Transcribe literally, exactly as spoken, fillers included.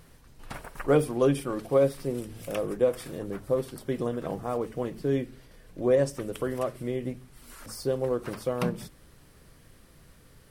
Resolution requesting uh, reduction in the posted speed limit on Highway twenty-two west in the Fremont community. Similar concerns